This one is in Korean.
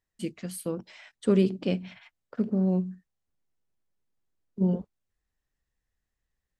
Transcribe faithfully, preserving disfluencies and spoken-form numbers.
지켰어. 조리 있게. 그리고 뭐